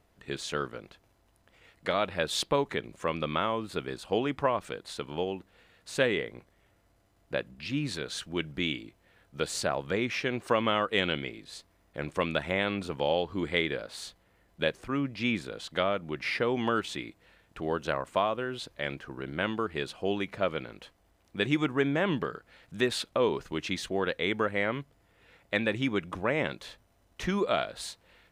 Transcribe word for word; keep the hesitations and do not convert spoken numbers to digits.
his servant. God has spoken from the mouths of his holy prophets of old, saying that Jesus would be the salvation from our enemies and from the hands of all who hate us, that through Jesus God would show mercy towards our fathers and to remember his holy covenant, that he would remember this oath which he swore to Abraham, and that he would grant to us